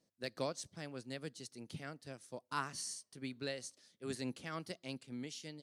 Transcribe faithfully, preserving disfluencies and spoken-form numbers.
that God's plan was never just encounter for us to be blessed. It was encounter and commission